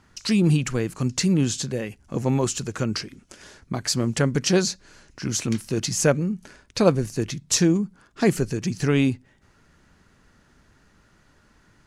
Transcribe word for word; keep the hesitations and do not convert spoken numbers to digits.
Extreme heatwave continues today over most of the country. Maximum temperatures: Jerusalem thirty-seven, Tel Aviv thirty-two, Haifa thirty-three,